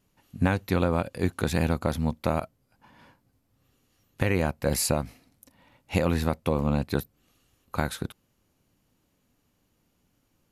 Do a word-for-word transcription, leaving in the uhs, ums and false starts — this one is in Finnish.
näytti oleva ykkösehdokas, mutta periaatteessa he olisivat toivoneet jo kahdeksankymmentä